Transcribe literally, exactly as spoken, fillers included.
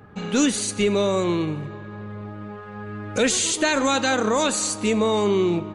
دوستیمون، اشتر و در راستیمون.